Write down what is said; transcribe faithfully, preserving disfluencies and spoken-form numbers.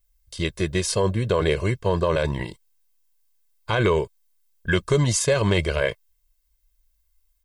qui était descendu dans les rues pendant la nuit. « Allô, le commissaire Maigret.